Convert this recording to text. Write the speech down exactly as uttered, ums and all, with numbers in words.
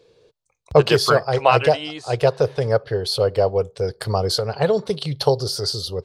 Okay, so I, I, got, I got the thing up here, so I got what the commodities are. I don't think you told us this is what